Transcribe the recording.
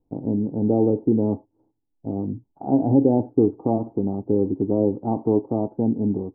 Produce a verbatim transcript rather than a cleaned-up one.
and, and I'll let you know. Um, I, I had to ask those Crocs or not, though, because I have outdoor Crocs and indoor